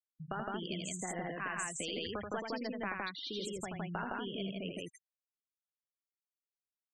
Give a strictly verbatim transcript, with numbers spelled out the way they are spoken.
Buffy instead of as Faith, reflecting the fact she is playing Buffy in Faith.